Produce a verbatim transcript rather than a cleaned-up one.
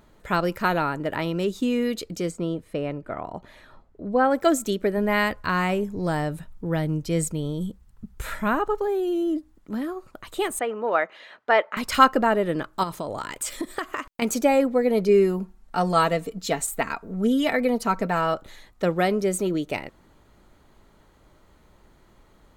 probably caught on that I am a huge Disney fangirl. Well, it goes deeper than that. I love Run Disney. Probably, well, I can't say more, but I talk about it an awful lot. And today we're going to do a lot of just that. We are going to talk about the Run Disney weekend.